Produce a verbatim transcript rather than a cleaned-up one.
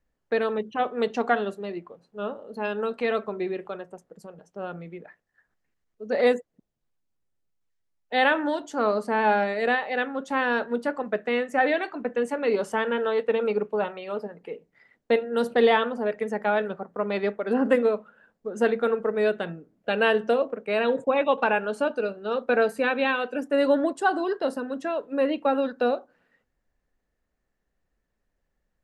pero me cho me chocan los médicos, ¿no? O sea, no quiero convivir con estas personas toda mi vida. O sea, es era mucho, o sea, era era mucha mucha competencia. Había una competencia medio sana, ¿no? Yo tenía mi grupo de amigos en el que pe nos peleábamos a ver quién sacaba el mejor promedio, por eso tengo salí con un promedio tan tan alto, porque era un juego para nosotros, ¿no? Pero sí había otros, te digo, mucho adulto, o sea, mucho médico adulto.